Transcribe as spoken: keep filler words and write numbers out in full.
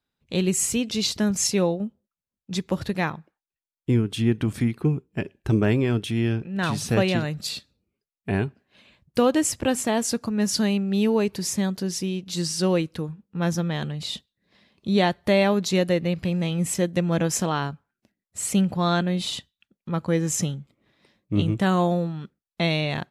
Ele se distanciou de Portugal. E o dia do fico é, também é o dia Não, de sete... foi antes. É? Todo esse processo começou em mil oitocentos e dezoito, mais ou menos. E até o dia da independência demorou, sei lá, cinco anos, uma coisa assim. Uhum. Então, é,